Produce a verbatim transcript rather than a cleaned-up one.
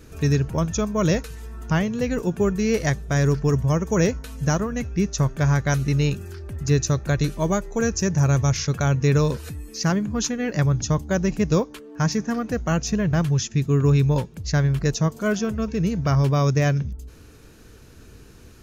ফ্রিজের পঞ্চম বলে ফাইন লেগের উপর দিয়ে এক পায়ের উপর ভর করে দারুণ একটি ছক্কা হাঁকান তিনি, যে ছক্কাটি অবাক করেছে ধারাভাষ্যকারদেরও। শামীম হোসেনের এমন ছক্কা দেখে তো হাসি থামাতে পারছিলেন না মুশফিকুর রহিমও। শামীমকে ছক্কার জন্য তিনি বাহবাও দেন।